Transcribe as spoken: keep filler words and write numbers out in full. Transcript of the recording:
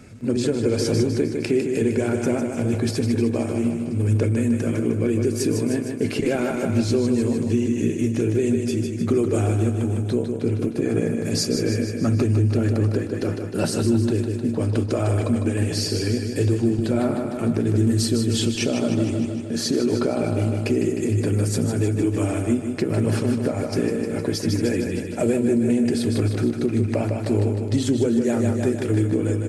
una visione della salute che è legata alle questioni globali, fondamentalmente alla globalizzazione, e che ha bisogno di interventi globali appunto per poter essere mantenuta e protetta. La salute in quanto tale, come benessere, è dovuta a delle dimensioni sociali sia locali che internazionali e globali che vanno affrontate a questi livelli, avendo in mente soprattutto l'impatto disuguagliante, tra virgolette,